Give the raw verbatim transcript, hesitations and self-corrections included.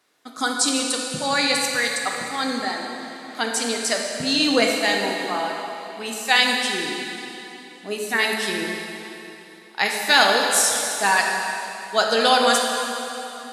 Continue to pour your Spirit upon them. Continue to be with them, oh God. We thank you. We thank you. I felt that what the Lord was